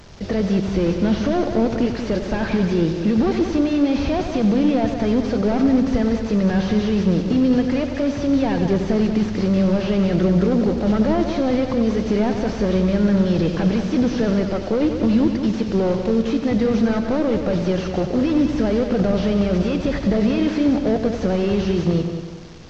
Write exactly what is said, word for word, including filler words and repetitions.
Традиции нашел отклик в сердцах людей. Любовь и семейное счастье были и остаются главными ценностями нашей жизни. Именно крепкая семья, где царит искреннее уважение друг к другу, помогает человеку не затеряться в современном мире, обрести душевный покой, уют и тепло, получить надежную опору и поддержку, увидеть свое продолжение в детях, доверив им опыт своей жизни.